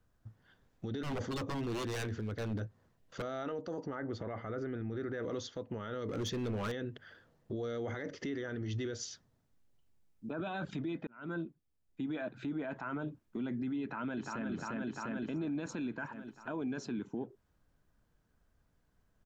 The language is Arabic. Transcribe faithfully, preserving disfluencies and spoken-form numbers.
مدير المفروض اكون مدير يعني في المكان ده. فانا متفق معاك بصراحه، لازم المدير ده يبقى له صفات معينه ويبقى له سن معين و- وحاجات كتير يعني، مش دي بس. ده بقى في بيئة العمل. في بيئة في بيئات عمل يقول لك دي بيئة عمل سام سام سام ان الناس اللي تحت او الناس اللي فوق